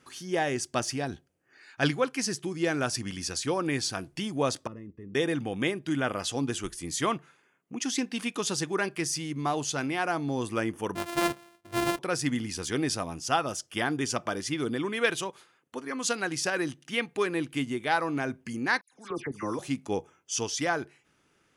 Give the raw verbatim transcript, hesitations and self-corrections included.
arqueología espacial. Al igual que se estudian las civilizaciones antiguas para entender el momento y la razón de su extinción, muchos científicos aseguran que si mausaneáramos la información de otras civilizaciones avanzadas que han desaparecido en el universo, podríamos analizar el tiempo en el que llegaron al pináculo tecnológico, social